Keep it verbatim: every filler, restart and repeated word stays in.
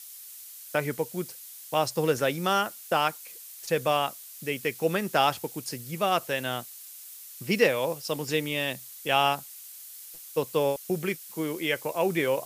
Takže pokud vás tohle zajímá, tak třeba dejte komentář, pokud se díváte na video. Samozřejmě já toto publikuju i jako audio